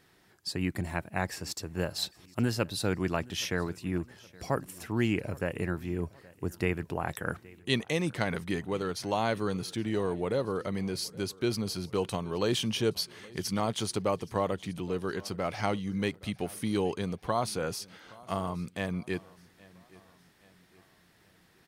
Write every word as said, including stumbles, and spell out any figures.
so you can have access to this. On this episode, we'd like to share with you part three of that interview with David Blacker. In any kind of gig, whether it's live or in the studio or whatever, I mean, this this business is built on relationships. It's not just about the product you deliver. It's about how you make people feel in the process. Um, and it